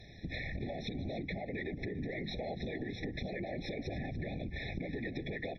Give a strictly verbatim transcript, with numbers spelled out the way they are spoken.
Lawson's non-carbonated fruit drinks, all flavors for twenty-nine cents a half gallon. Don't forget to pick up